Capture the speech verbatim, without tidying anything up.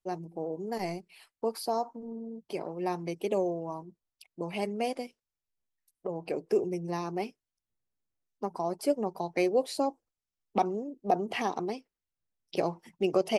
làm gốm này, workshop kiểu làm về cái đồ đồ handmade ấy, đồ kiểu tự mình làm ấy. Nó có trước nó có cái workshop bắn bắn thảm ấy, kiểu mình có thể